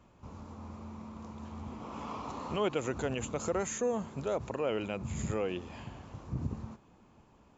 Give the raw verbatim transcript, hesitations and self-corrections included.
Ну это же, конечно, хорошо. Да, правильно, Джой.